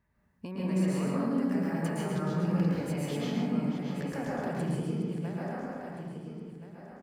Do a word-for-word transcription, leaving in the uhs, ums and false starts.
Именно сегодня ты хотел должны быть решения, которые определили.